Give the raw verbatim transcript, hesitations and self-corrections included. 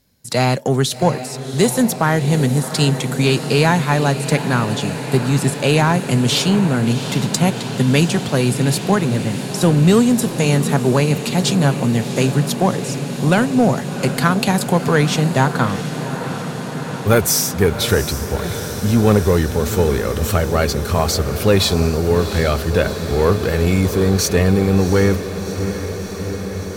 dad over sports. This inspired him and his team to create A I Highlights technology that uses A I and machine learning to detect the major plays in a sporting event, so millions of fans have a way of catching up on their favorite sports. Learn more at Comcast Corporation dot com. Let's get straight to the point. You want to grow your portfolio to fight rising costs of inflation or pay off your debt, or anything standing in the way of